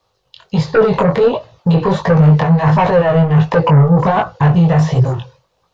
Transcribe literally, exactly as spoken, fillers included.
Historikoki Gipuzkoa eta Navarraren arteko muga adierazi du.